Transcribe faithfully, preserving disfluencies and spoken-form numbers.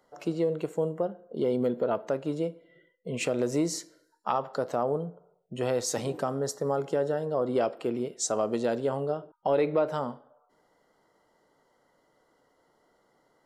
कीजिए उनके फ़ोन पर या ईमेल पर रब्ता कीजिए। इंशाअल्लाह अज़ीज़ आपका ताउन जो है सही काम में इस्तेमाल किया जाएगा और ये आपके लिए सवाब जारिया होगा। और एक बात हाँ,